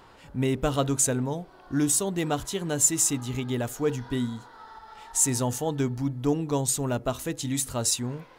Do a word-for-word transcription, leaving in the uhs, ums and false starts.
Mais paradoxalement, le sang des martyrs n'a cessé d'irriguer la foi du pays. Ces enfants de Budong en sont la parfaite illustration,